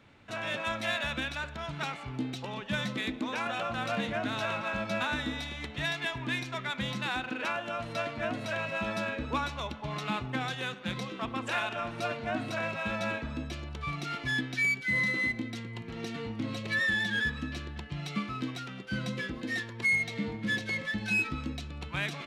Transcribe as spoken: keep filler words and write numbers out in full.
Si no quiere ver las cosas, oye qué cosa tan linda. Ahí viene un lindo caminar. Ya yo sé que se debe. Cuando por las calles te gusta pasear. Ya yo sé que se debe.